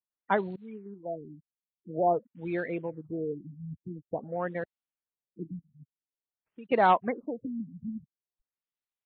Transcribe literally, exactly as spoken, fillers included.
I really love what we are able to do. We've got more nurses. Speak it out. Make sure